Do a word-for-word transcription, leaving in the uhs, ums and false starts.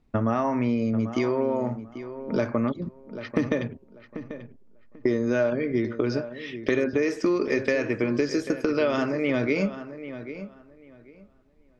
mamá o mi, mi tío la conoce. ¿Quién sabe qué cosa? Pero entonces tú, espérate, pero entonces tú estás trabajando en Ibagué.